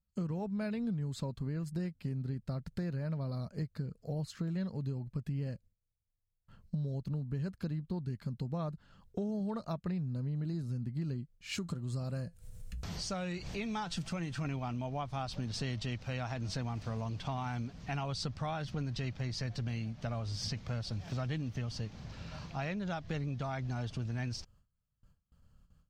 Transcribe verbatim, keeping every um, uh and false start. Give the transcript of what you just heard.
ਰੋਬ manning new south Wales ਦੇ ਕੇਂਦਰੀ ਤੱਟ 'ਤੇ ਰਹਿਣ ਵਾਲਾ ਇੱਕ ਆਸਟ੍ਰੇਲੀਅਨ ਉਦਯੋਗਪਤੀ ਹੈ। ਮੌਤ ਨੂੰ ਬੇਹੱਦ ਕਰੀਬ ਤੋਂ ਦੇਖਣ ਤੋਂ ਬਾਅਦ ਉਹ ਹੁਣ ਆਪਣੀ ਨਵੀਂ ਮਿਲੀ ਜ਼ਿੰਦਗੀ ਲਈ ਸ਼ੁਕਰਗੁਜ਼ਾਰ ਹੈ। So in March of twenty twenty-one, my wife asked me to see a G P. I hadn't seen one for a long time, and I was surprised when the G P said to me that I was a sick person because I didn't feel sick. I ended up getting diagnosed with an end.